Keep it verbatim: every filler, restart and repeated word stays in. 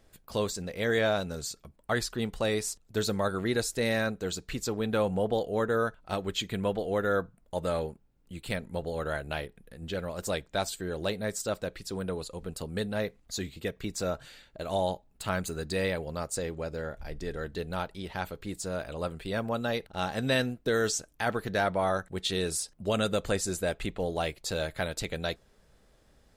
close in the area, and there's an ice cream place. There's a margarita stand. There's a pizza window mobile order, uh, which you can mobile order, although you can't mobile order at night in general. It's like that's for your late night stuff. That pizza window was open till midnight, so you could get pizza at all times of the day. I will not say whether I did or did not eat half a pizza at eleven p.m. one night. Uh, and then there's Abracadabar, which is one of the places that people like to kind of take a night